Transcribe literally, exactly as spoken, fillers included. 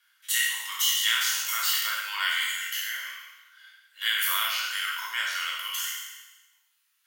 Types au quotidien sont principalement l'agriculture, l'élevage et le commerce de la poterie.